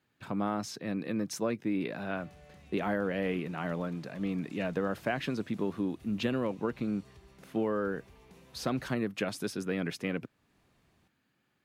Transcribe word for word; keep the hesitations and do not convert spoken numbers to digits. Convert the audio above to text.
Hamas, and, and it's like the uh, the I R A in Ireland. I mean, yeah, there are factions of people who, in general, working for some kind of justice as they understand it.